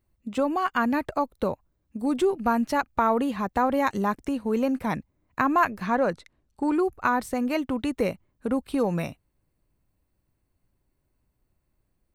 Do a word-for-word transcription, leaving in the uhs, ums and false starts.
ᱡᱚᱢᱟᱜ ᱟᱱᱟᱴ ᱚᱠᱛᱚ ᱜᱩᱡᱩᱜ ᱵᱟᱧᱪᱟᱜ ᱯᱟᱹᱣᱲᱤ ᱦᱟᱛᱟᱣ ᱨᱮᱭᱟᱜ ᱞᱟᱹᱠᱛᱤ ᱦᱩᱭ ᱞᱮᱱᱠᱷᱟᱱ, ᱟᱢᱟᱜ ᱜᱷᱟᱨᱚᱸᱡᱽ ᱠᱩᱞᱩᱯ ᱟᱨ ᱥᱮᱸᱜᱮᱞ ᱴᱩᱴᱤ ᱛᱮ ᱨᱩᱠᱷᱤᱭᱟᱹᱣ ᱢᱮ ᱾